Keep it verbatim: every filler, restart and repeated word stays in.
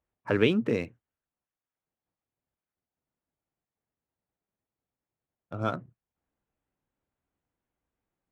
¿Al veinte? Ajá.